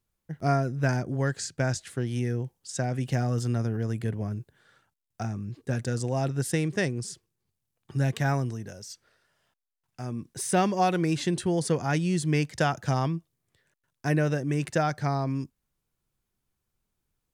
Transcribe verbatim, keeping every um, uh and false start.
uh, that works best for you. SavvyCal is another really good one um, that does a lot of the same things that Calendly does. Um, some automation tool. So I use make dot com. I know that make dot com